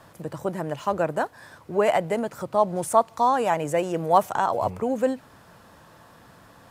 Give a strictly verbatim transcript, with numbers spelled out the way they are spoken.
بتاخدها من الحجر ده، وقدمت خطاب مصادقه يعني زي موافقه او ابروفل